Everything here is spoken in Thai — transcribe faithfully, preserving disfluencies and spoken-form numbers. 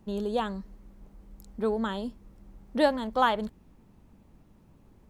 นี้หรือยังรู้ไหมเรื่องนั้นกลายเป็น